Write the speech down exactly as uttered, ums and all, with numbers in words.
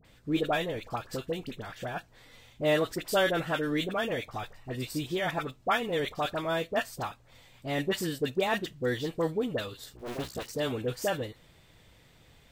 read a binary clock. So thank you, Gnashrath. And let's get started on how to read the binary clock. As you see here, I have a binary clock on my desktop. And this is the gadget version for Windows, Windows Vista and Windows seven.